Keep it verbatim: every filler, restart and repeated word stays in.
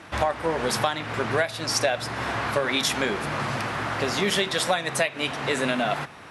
Parkour was finding progression steps for each move, because usually just learning the technique isn't enough.